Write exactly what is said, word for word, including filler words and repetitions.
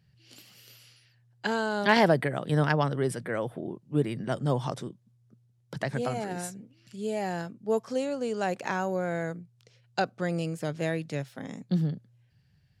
Um, I have a girl. You know, I want to raise a girl who really know how to protect her yeah, boundaries. Yeah. Well, clearly, like, our upbringings are very different. Mm-hmm.